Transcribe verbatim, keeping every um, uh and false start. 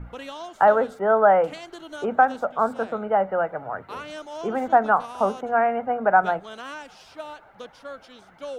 But he also I always feel like if I'm so, on social media, I feel like I'm working. Even if I'm not posting or anything, but I'm like, when I shut the church's door,